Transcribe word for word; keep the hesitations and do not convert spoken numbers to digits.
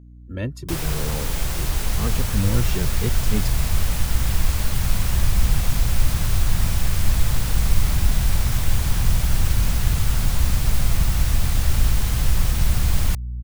meant to be done. Entrepreneurship, it takes